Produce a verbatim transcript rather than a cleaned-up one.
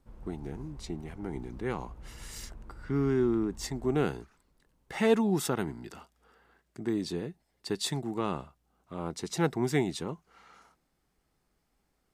있는 지인이 한 명 있는데요. 그 친구는 페루 사람입니다. 근데 이제 제 친구가 아, 제 친한 동생이죠.